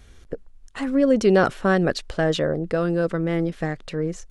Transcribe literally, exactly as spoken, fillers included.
I really do not find much pleasure in going over manufactories.